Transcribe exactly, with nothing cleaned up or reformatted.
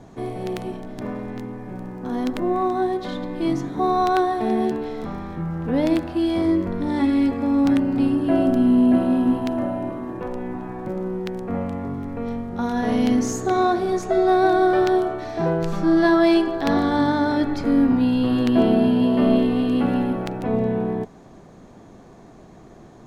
I watched his heart break in agony. I saw his love flowing out to me.